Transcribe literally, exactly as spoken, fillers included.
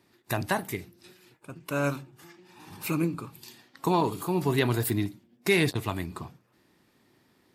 ¿Cantar qué? Cantar flamenco. ¿Cómo, cómo podríamos definir qué es el flamenco?